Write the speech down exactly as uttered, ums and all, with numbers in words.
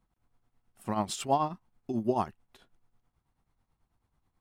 Francois White.